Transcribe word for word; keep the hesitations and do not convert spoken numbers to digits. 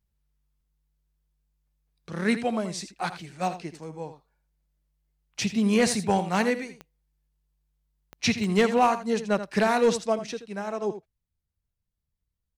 Pripomeň si, aký veľký je tvoj Boh. Či ty nie si Bohom na nebi? Či ty nevládneš nad kráľovstvami všetkých národov?